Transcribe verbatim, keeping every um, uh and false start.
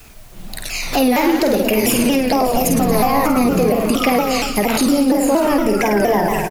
El ámbito de crecimiento es moderadamente vertical, adquiriendo formas de calamar.